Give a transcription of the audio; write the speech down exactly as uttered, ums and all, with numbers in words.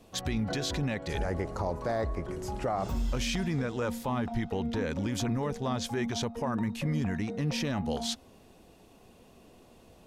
being disconnected. I get called back, it gets dropped. A shooting that left five people dead leaves a North Las Vegas apartment community in shambles.